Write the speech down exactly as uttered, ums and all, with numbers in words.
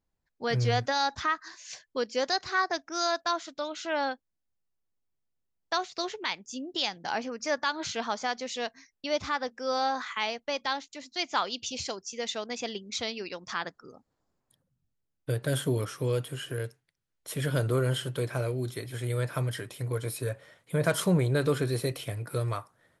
我觉嗯得他，我觉得他的歌倒是都是，倒是都是蛮经典的，而且我记得当时好像就是因为他的歌还被当时就是最早一批手机的时候，那些铃声有用他的歌。对，但是我说就是，其实很多人是对他的误解，就是因为他们只听过这些，因为他出名的都是这些甜歌嘛。